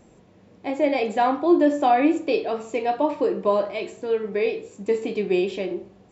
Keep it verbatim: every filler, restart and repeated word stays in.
as an example the sorry state of Singapore football exacerbates the situation